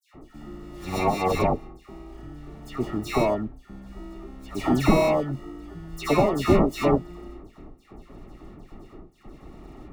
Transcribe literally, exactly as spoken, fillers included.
This is um, this is um, I don't think like.